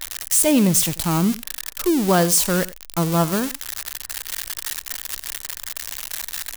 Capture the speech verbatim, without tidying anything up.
Say, Mister Tom, who was her a lover?